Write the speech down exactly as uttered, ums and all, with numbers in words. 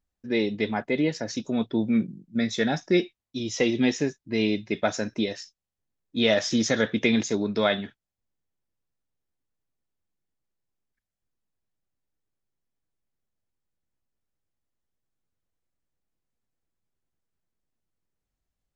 de, de materias, así como tú m- mencionaste, y seis meses de, de pasantías. Y así se repite en el segundo año.